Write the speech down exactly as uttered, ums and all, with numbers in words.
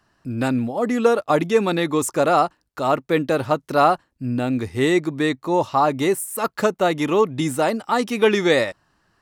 ನನ್ modular ಅಡ್ಗೆಮನೆಗೋಸ್ಕರ carpenter ಹತ್ರ ನಂಗ್ ಹೇಗ್ ಬೇಕೋ ಹಾಗೆ ಸಖತ್ತಾಗಿರೋ ಡಿಸೈನ್ ಆಯ್ಕೆಗಳಿವೆ.